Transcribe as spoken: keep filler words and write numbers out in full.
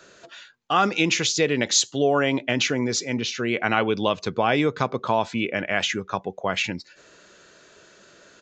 I'm interested in exploring entering this industry, and I would love to buy you a cup of coffee and ask you a couple questions.